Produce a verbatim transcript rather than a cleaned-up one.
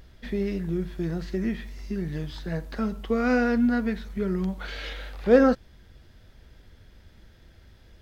Filho, fez nascer de filho, Saint Antoine avec son violon. Fais